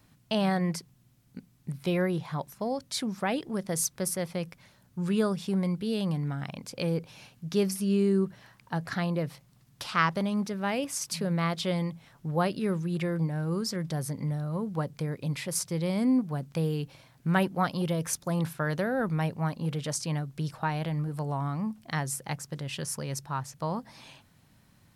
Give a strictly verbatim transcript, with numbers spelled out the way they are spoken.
and very helpful to write with a specific real human being in mind. It gives you a kind of cabining device to imagine what your reader knows or doesn't know, what they're interested in, what they might want you to explain further or might want you to just, you know, be quiet and move along as expeditiously as possible.